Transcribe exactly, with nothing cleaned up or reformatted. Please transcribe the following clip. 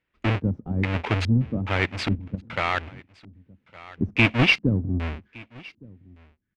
das eigene Konsumverhalten zu hinterfragen. Es geht nicht darum,